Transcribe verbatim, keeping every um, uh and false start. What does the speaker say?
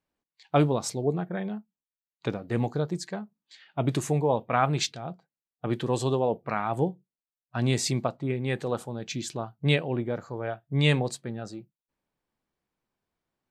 Aby bola slobodná krajina, teda demokratická, aby tu fungoval právny štát, aby tu rozhodovalo právo a nie sympatie, nie telefónne čísla, nie oligarchovia, nie moc peňazí.